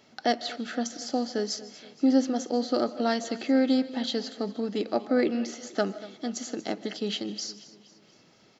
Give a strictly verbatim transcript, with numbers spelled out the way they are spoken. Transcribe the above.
apps from trusted sources. Users must also apply security patches for both the operating system and system applications.